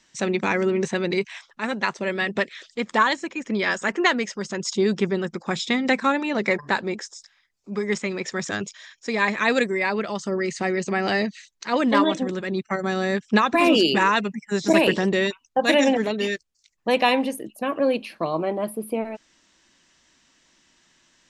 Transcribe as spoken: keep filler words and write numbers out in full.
seventy-five or living to seventy. I thought that's what I meant. But if that is the case, then yes, I think that makes more sense too, given like the question dichotomy. Like I, that makes what you're saying makes more sense. So yeah, I, I would agree. I would also erase five years of my life. I would not like, want to relive any part of my life. Not because right. it's bad, but because it's just right. like redundant. That's like it's redundant. Like I'm just, it's not really trauma necessarily.